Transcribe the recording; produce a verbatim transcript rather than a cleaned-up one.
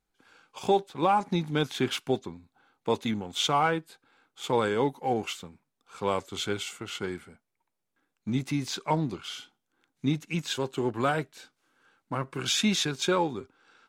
God laat niet met zich spotten. Wat iemand zaait, zal hij ook oogsten. Galaten zes vers zeven. Niet iets anders, niet iets wat erop lijkt, maar precies hetzelfde,